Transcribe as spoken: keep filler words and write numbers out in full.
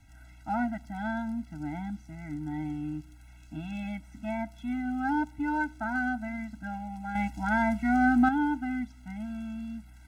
or the tongue to answer nay. It's get you up your father's goal like wise your mother's faith.